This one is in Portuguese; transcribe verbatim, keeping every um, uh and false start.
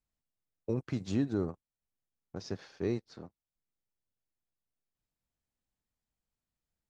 Um pedido vai ser feito.